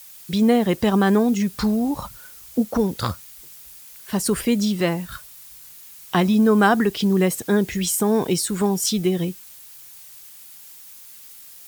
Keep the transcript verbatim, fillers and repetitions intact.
binaire et permanent du pour ou contre, face aux faits divers, à l'innommable qui nous laisse impuissants et souvent sidérés.